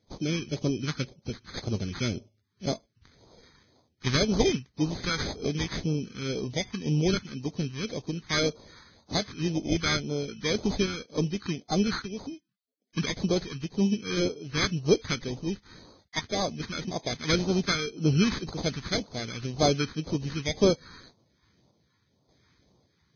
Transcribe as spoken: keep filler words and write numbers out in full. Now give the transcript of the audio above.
Ne, das kann, das, das kann doch gar nicht sein. Ja. Wir werden sehen, wie sich das in den nächsten äh, Wochen und Monaten entwickeln wird. Auf jeden Fall hat W W E da eine deutliche Entwicklung angestoßen. Und ob es eine deutliche Entwicklung äh, werden wird tatsächlich, auch da müssen wir erstmal abwarten. Aber es ist auf jeden Fall eine höchst interessante Zeit gerade. Also weil das wird so diese Woche